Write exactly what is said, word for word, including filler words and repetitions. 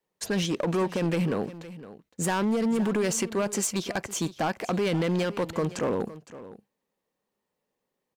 snaží obloukem vyhnout. Záměrně buduje situace svých akcí tak, aby je neměl pod kontrolou.